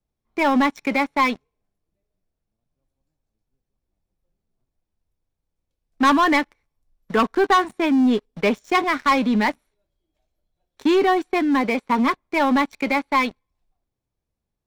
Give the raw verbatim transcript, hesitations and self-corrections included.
でお待ちください。まもなくろくばん線に列車が入ります。黄色い線まで下がってお待ちください。